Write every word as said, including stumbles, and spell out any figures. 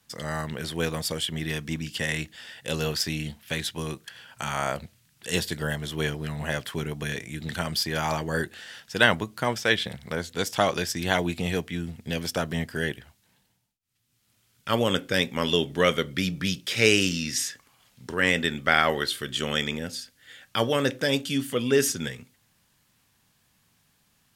um, as well on social media, B B K L L C, Facebook, uh, Instagram as well. We don't have Twitter, but you can come see all our work. Sit down, book a conversation. Let's let's talk. Let's see how we can help you never stop being creative. I want to thank my little brother B B K's Brandon Bowers for joining us. I want to thank you for listening.